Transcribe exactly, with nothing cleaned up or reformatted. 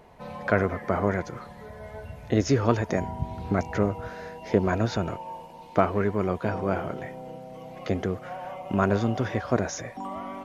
কাৰোবাক পাহৰাটো ইজি হ'লহেঁতেন, মাত্ৰ সেই মানুহজনক পাহৰিব লগা হোৱা হ'লে। কিন্তু মানুহজনটো শেষত আছে।